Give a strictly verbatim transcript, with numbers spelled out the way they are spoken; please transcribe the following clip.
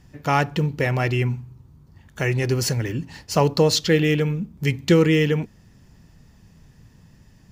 കാറ്റും പേമാരിയും. കഴിഞ്ഞ ദിവസങ്ങളിൽ സൗത്ത് ഓസ്ട്രേലിയയിലും വിക്ടോറിയയിലും